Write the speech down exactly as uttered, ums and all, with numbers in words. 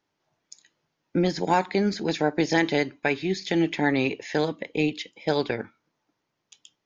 Miz Watkins was represented by Houston attorney Philip H. Hilder.